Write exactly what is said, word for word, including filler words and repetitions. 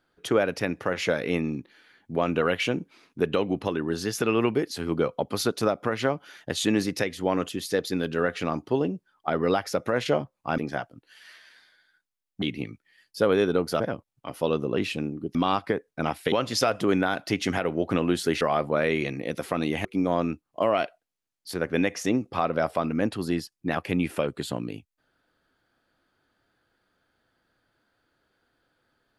two out of ten pressure in one direction, the dog will probably resist it a little bit. So he'll go opposite to that pressure. As soon as he takes one or two steps in the direction I'm pulling, I relax the pressure, I things happen. Feed him. So there the dog's like, oh, I follow the leash and good mark it and I feed. Once you start doing that, teach him how to walk in a loose leash driveway and at the front of your hacking on. All right. So like the next thing, part of our fundamentals is now can you focus on me?